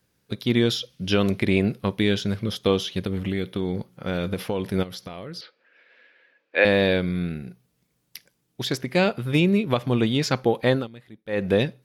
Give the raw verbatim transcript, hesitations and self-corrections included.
Ο κύριος John Green, ο οποίος είναι γνωστός για το βιβλίο του uh, The Fault in Our Stars, ε, ουσιαστικά δίνει βαθμολογίες από ένα μέχρι πέντε